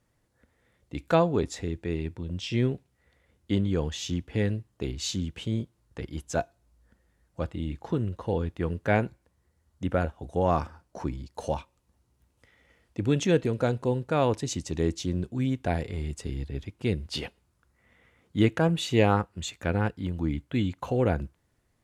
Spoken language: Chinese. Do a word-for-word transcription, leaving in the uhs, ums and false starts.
伫九月初八的文章引用诗篇第四篇第一节，我伫困苦的中间，你捌互我开阔。伫文章的中间讲到，这是一个真伟大的一个的见证。伊的感谢，毋是干那因为对苦难